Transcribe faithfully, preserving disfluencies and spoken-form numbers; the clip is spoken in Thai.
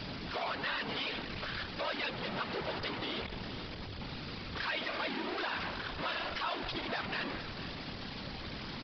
ก่อนหน้านี้ก็ยังเห็นทำปกติดีใครจะไปรู้ล่ะว่าเขาคิดแบบนั้น